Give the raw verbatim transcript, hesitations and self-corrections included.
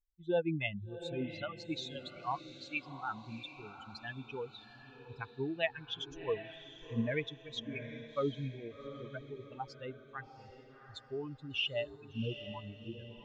Deserving men who have so zealously searched the ark of the seas and land in this port must now rejoice that after all their anxious toils, the merit of rescuing from the frozen wharf the record of the last days of Franklin has fallen to the share of his noble-minded leader.